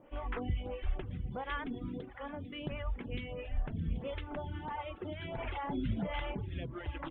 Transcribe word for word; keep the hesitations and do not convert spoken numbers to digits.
away, but I know it's gonna be okay. It's like that I say.